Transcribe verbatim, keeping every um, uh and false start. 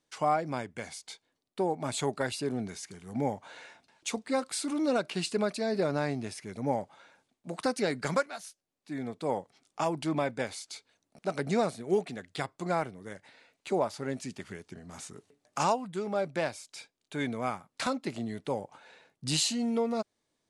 try my best と、まあ、紹介しているんですけれども、直訳するなら決して間違いではないんですけれども、僕たちが頑張りますっていうのと I'll do my best、 なんかニュアンスに大きなギャップがあるので、今日はそれについて触れてみます。 I'll do my best というのは端的に言うと、自信のな